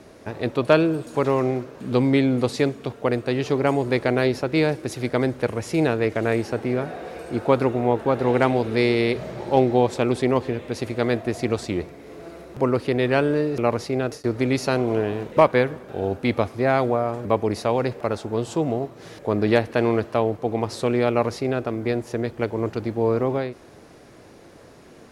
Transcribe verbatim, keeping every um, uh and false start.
En total fueron dos mil doscientos cuarenta y ocho gramos de cannabis sativa, específicamente resina de cannabis sativa, y cuatro coma cuatro gramos de hongos alucinógenos, específicamente psilocibe. Por lo general, la resina se utilizan vapor o pipas de agua, vaporizadores para su consumo. Cuando ya está en un estado un poco más sólido la resina, también se mezcla con otro tipo de droga.